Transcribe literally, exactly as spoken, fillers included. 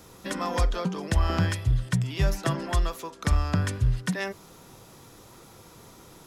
In my water to wine. Yes, I'm one of a kind. Then